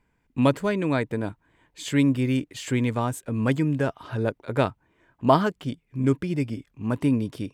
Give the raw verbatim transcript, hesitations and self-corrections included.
ꯃꯊ꯭ꯋꯥꯏ ꯅꯨꯉꯥꯏꯇꯅ ꯁ꯭ꯔꯤꯡꯒꯦꯔꯤ ꯁ꯭ꯔꯤꯅꯤꯋꯥꯁ ꯃꯌꯨꯝꯗ ꯍꯜꯂꯛꯑꯒ ꯃꯍꯥꯛꯀꯤ ꯅꯨꯄꯤꯗꯒꯤ ꯃꯇꯦꯡ ꯅꯤꯈꯤ꯫